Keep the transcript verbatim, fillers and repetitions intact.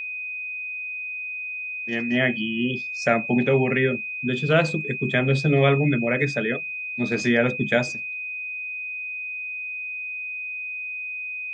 Bien, bien, aquí está un poquito aburrido. De hecho, estaba escu- escuchando ese nuevo álbum de Mora que salió. No sé si ya lo escuchaste.